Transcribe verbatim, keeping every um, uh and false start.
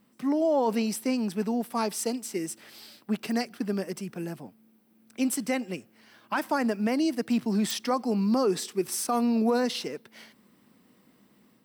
explore these things with all five senses, we connect with them at a deeper level. Incidentally, I find that many of the people who struggle most with sung worship